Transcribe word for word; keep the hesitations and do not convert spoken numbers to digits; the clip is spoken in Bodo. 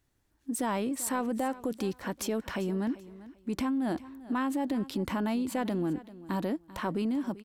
जाय सावदाक'थि खाथियाव थायोमोन, बिथांनो मा जादों खिन्थानाय जादोंमोन आरो थाबैनो होबथानाय